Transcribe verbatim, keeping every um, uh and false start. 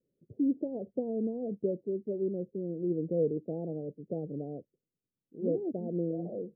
Peace out, sayonara, bitches, but we know she ain't leaving Cody, so I don't know what you're talking about. What yes, that means.